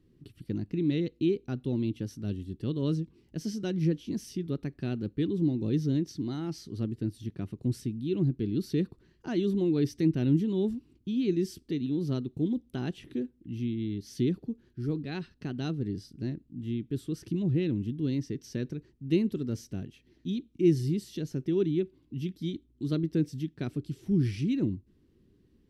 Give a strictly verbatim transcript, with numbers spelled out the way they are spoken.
que fica na Crimeia, e atualmente a cidade de Teodósia. Essa cidade já tinha sido atacada pelos mongóis antes, mas os habitantes de Cafa conseguiram repelir o cerco. Aí os mongóis tentaram de novo, e eles teriam usado como tática de cerco jogar cadáveres, né, de pessoas que morreram de doença, etcétera, dentro da cidade. E existe essa teoria de que os habitantes de Cafa que fugiram